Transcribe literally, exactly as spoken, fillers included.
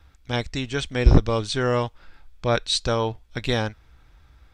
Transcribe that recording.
M A C D just made it above zero, but S T O again.